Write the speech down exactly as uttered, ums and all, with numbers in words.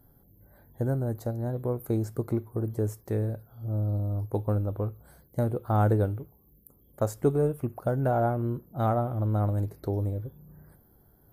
എന്താണെന്ന് വെച്ചാൽ ഞാനിപ്പോൾ ഫേസ്ബുക്കിൽ കൂടി ജസ്റ്റ് പോയിക്കൊണ്ടിരുന്നപ്പോൾ ഞാൻ ഒരു ആഡ് കണ്ടു. ഫസ്റ്റ് ലുക്കിൽ ഒരു ഫ്ലിപ്കാർട്ടിൻ്റെ ആടാണ് ആടാണെന്നാണ് എനിക്ക് തോന്നിയത്.